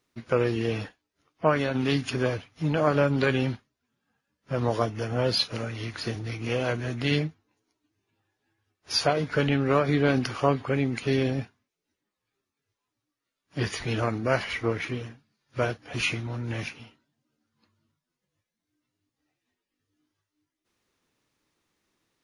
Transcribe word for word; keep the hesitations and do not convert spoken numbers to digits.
برای آینده که در این عالم داریم و مقدمه است برای یک زندگی ابدی، سعی کنیم راهی را انتخاب کنیم که اطمینان بخش باشه، بعد پشیمون نشیم.